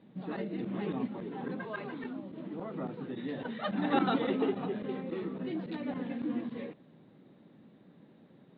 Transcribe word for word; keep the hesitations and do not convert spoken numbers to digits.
I did my good boy. Your eyebrows are there, yeah.